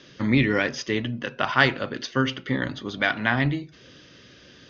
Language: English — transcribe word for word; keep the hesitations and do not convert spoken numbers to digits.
A meteorite stated that the height of its first appearance was about ninety